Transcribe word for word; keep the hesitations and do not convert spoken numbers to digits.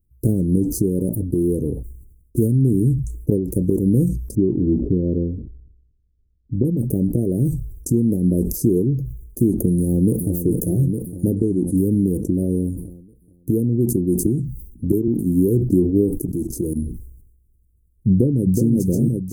pan me cere abiro pien ni pol kabedone tye i wi cere. Boma Kampala tye namba acel ki i kunyago me Afrika ma bedo iye mit loyo pien weche weche bedo iye dye wor ki dye ceng. Boma Jinja